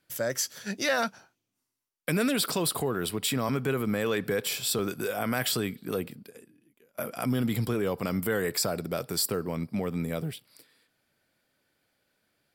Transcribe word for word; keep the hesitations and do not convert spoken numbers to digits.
effects. Yeah. And then there's close quarters, which, you know, I'm a bit of a melee bitch. So that I'm actually like, I'm going to be completely open. I'm very excited about this third one more than the others.